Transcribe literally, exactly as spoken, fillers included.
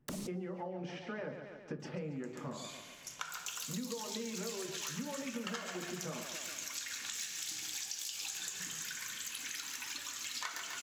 in your own strength to tame your tongue. You're going to need, in other words, you're going to need some help with your tongue.